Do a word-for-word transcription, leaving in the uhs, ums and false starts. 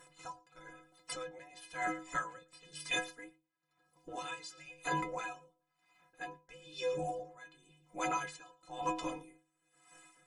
helper to administer her riches debt-free, wisely and well, and be you all ready when I shall call upon you.